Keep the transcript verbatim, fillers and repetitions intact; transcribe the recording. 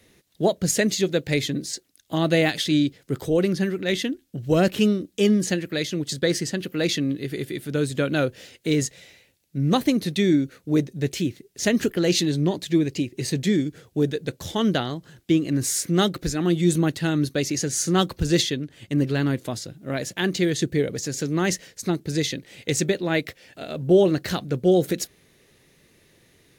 What percentage of their patients are they actually recording central regulation, working in central regulation, which is basically central regulation, if, if, if for those who don't know, is nothing to do with the teeth. Central regulation is not to do with the teeth. It's to do with the, the condyle being in a snug position. I'm going to use my terms basically. It's a snug position in the glenoid fossa. Right? It's anterior superior. It's just a nice snug position. It's a bit like a ball in a cup. The ball fits